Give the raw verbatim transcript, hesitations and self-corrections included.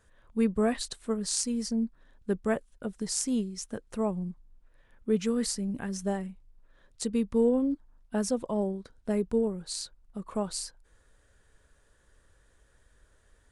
We breast for a season the breadth of the seas that throng, rejoicing as they, to be borne as of old they bore us across